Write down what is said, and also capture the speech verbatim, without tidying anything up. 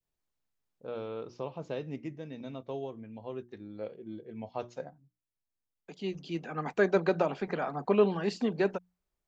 آه، صراحة ساعدني جدا إن أنا أطور من مهارة ال- ال- المحادثة يعني. اكيد اكيد، انا محتاج ده بجد على فكره. انا كل اللي ناقصني بجد